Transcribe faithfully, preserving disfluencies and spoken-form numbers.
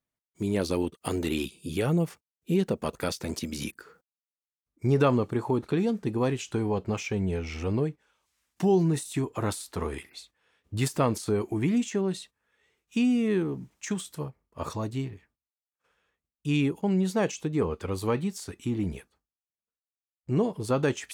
Меня зовут Андрей Янов, и это подкаст «Антибзик». Недавно приходит клиент и говорит, что его отношения с женой полностью расстроились. Дистанция увеличилась, и чувства охладели. И он не знает, что делать, разводиться или нет. Но задача